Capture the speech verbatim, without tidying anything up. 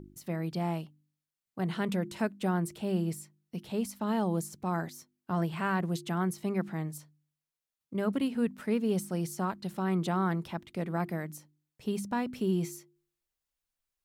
this very day. When Hunter took John's case, the case file was sparse. All he had was John's fingerprints. Nobody who had previously sought to find John kept good records. Piece by piece,